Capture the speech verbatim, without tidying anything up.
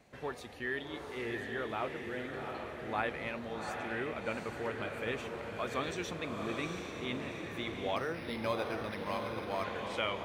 Airport security is you're allowed to bring live animals through. I've done it before with my fish. As long as there's something living in the water, they know that there's nothing wrong with the water. So